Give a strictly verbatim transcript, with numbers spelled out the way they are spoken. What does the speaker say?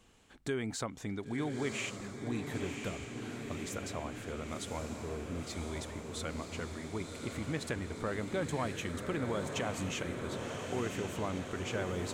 doing something that we all wish we could have done. At least that's how I feel, and that's why I enjoy meeting all these people so much every week. If you've missed any of the programme, go into iTunes, put in the words Jazz and Shapers, or if you're flying with British Airways,